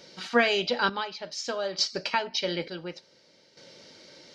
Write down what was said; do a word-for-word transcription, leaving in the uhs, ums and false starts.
Afraid I might have soiled the couch a little with